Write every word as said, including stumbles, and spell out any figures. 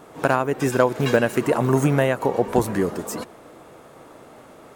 právě ty zdravotní benefity a mluvíme jako o postbioticích.